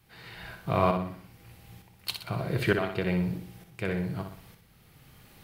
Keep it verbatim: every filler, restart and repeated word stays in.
um, uh, if you're not getting getting uh,